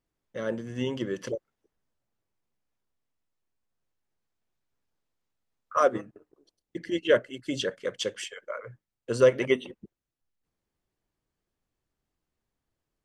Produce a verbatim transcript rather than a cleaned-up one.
Yani dediğin gibi tra- abi yıkayacak, yıkayacak. Yapacak bir şey yok abi. Özellikle gece